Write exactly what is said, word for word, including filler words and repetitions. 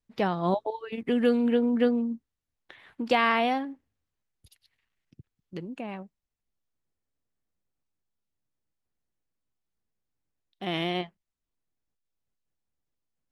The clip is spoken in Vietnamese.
Trời ơi, rưng rưng rưng rưng. Con trai á, đỉnh cao. À,